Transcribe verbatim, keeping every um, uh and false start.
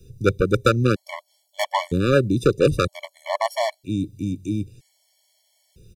después de estar muerto, pueden haber dicho cosas. Y, y, y